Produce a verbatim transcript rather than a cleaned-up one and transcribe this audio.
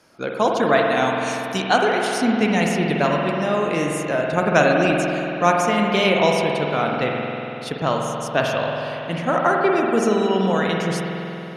Their culture right now. The other interesting thing I see developing, though, is uh, talk about elites. Roxane Gay also took on David Chappelle's special, and her argument was a little more interesting.